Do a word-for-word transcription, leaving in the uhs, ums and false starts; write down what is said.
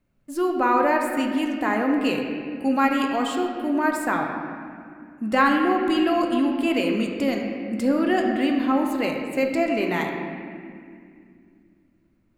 ᱠᱤᱪᱷᱩ ᱵᱟᱣᱨᱟᱨ ᱥᱤᱜᱤᱞ ᱛᱟᱭᱚᱢ ᱜᱮ ᱠᱩᱢᱟᱨᱤ ᱚᱥᱳᱠ ᱠᱩᱢᱟᱨ ᱥᱟᱣ ᱰᱟᱱᱞᱳᱯᱤᱞᱳ ᱤᱭᱩᱠᱮ ᱨᱮ ᱢᱤᱫᱴᱟᱝ ᱰᱷᱟᱹᱣᱨᱟᱹᱜ ᱰᱨᱤᱢ ᱦᱟᱣᱩᱥ ᱨᱮ ᱥᱮᱴᱮᱨ ᱞᱮᱱᱟᱭ ᱾